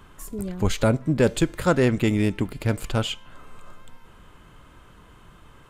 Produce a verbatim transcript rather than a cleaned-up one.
Ja. Wo stand denn der Typ gerade eben, gegen den du gekämpft hast?